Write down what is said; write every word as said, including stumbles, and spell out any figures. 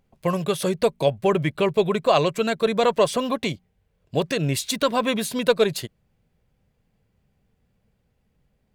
ଆପଣଙ୍କ ସହିତ କପବୋର୍ଡ ବିକଳ୍ପଗୁଡ଼ିକ ଆଲୋଚନା କରିବାର ପ୍ରସଙ୍ଗଟି ମୋତେ ନିଶ୍ଚିତ ଭାବେ ବିସ୍ମିତ କରିଛି।